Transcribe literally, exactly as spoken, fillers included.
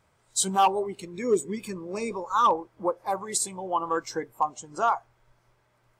So now what we can do is we can label out what every single one of our trig functions are.